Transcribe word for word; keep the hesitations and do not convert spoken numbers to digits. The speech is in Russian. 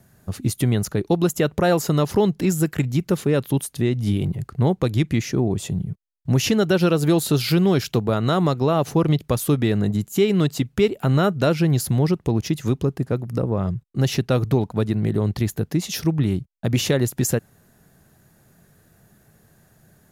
из Тюменской области отправился на фронт из-за кредитов и отсутствия денег, но погиб еще осенью. Мужчина даже развелся с женой, чтобы она могла оформить пособие на детей, но теперь она даже не сможет получить выплаты как вдова. На счетах долг в один миллион триста тысяч рублей. Обещали списать